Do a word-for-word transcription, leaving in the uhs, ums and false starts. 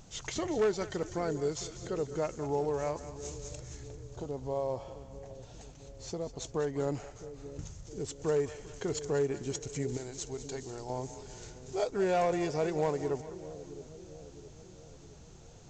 Several ways I could have primed this. Could have gotten a roller out. Could have uh, set up a spray gun. It sprayed. Could have sprayed it in just a few minutes. Wouldn't take very long. But the reality is I didn't want to get a